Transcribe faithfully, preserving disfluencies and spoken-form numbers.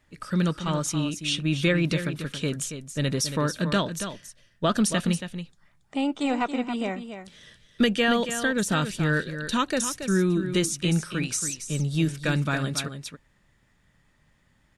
criminal policy should be very different for kids than it is for adults. Welcome, Stephanie. Thank you. Happy to be here. Miguel, start us off here. Talk us through this increase in youth gun violence.